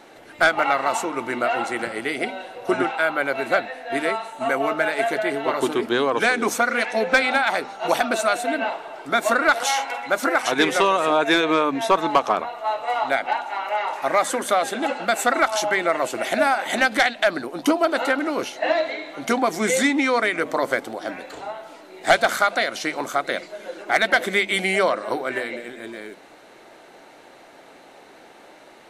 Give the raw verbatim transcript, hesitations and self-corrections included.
آمن الرسول بما أنزل إليه كل آمن بالفهم وملائكته ورسوله لا نفرق بين أحد. محمد صلى الله عليه وسلم ما فرقش ما فرقش هذه هذه سورة البقرة. نعم الرسول صلى الله عليه وسلم ما فرقش بين الرسل. احنا احنا كاع نامنوا، انتم ما تامنوش، انتم فوزينيوري لو بروفيت محمد. هذا خطير، شيء خطير. على بالك لي إنيور هو